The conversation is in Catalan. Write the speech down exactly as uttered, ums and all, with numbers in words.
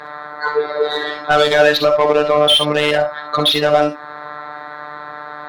A vegades la pobra dona somreia, com si davant